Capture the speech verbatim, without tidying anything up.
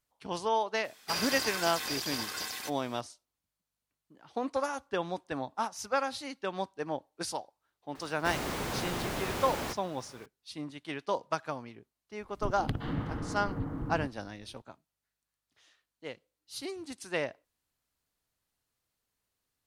虚像で溢れてるなっていうふうに思います。本当だって思っても、あ、素晴らしいって思っても嘘、本当じゃない、信じきると損をする、信じきるとバカを見るっていうことがたくさんあるんじゃないでしょうか。で、真実で